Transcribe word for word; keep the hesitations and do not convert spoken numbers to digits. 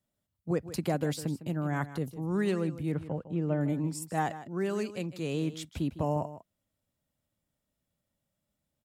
whip together some interactive, really beautiful e-learnings that really engage people